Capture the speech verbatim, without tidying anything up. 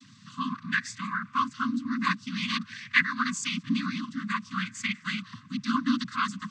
home next door. Both homes were evacuated. Everyone is safe and they were able to evacuate safely. We don't know the cause of the